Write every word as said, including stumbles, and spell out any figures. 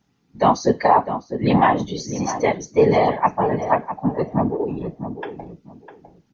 Dans ce cas, dans ce l'image du système stellaire apparaîtra complètement brouillée.